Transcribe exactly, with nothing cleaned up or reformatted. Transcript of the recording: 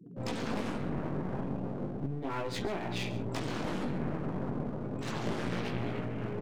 Not a scratch.